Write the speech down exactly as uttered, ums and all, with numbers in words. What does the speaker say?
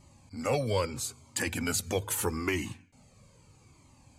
No one's taking this book from me.